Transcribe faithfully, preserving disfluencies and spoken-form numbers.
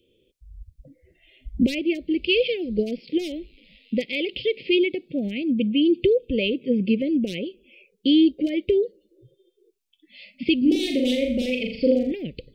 By the application of Gauss' law, the electric field at a point between two plates is given by E equal to sigma divided by epsilon naught.